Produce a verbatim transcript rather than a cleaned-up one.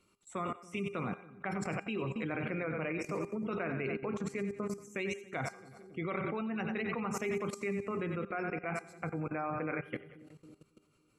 son síntomas. Casos activos en la región de Valparaíso, un total de ochocientos seis casos, que corresponden al tres coma seis por ciento del total de casos acumulados de la región.